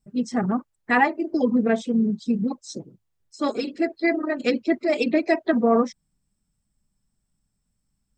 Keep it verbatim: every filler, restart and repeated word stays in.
পিছানো, তারাই কিন্তু অভিবাসনমুখী হচ্ছে। তো এই ক্ষেত্রে মানে এই ক্ষেত্রে এটাই তো একটা বড়